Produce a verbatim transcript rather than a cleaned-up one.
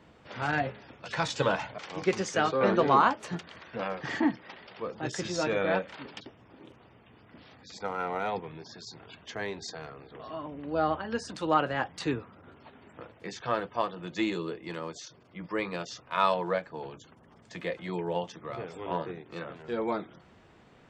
Hi. A customer. You get to South Bend a lot? No. Well, this uh, could is, you like uh, a grab? This is not our album. This isn't Train Sounds. Oh, well, I listen to a lot of that, too. It's kind of part of the deal that, you know, it's you bring us our records to get your autograph yeah, on, you know. Yeah, one.